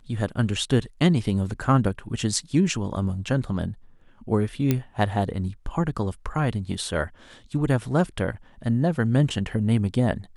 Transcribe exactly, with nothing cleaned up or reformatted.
you had understood anything of the conduct which is usual among gentlemen, or if you had had any particle of pride in you, sir, you would have left her and never mentioned her name again.